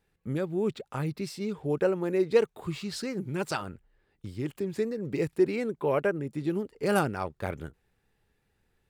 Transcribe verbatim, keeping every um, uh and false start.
مےٚ وچھ I T C hotel manager خوشی سۭتۍ نژان ییٚلہ تٔمۍ سٕنٛدین بہترین کواٹر نتیجن ہنٛد اعلان آو کرنہٕ۔